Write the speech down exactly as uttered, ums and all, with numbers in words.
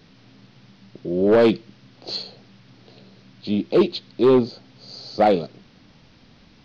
Wait. G H is silent.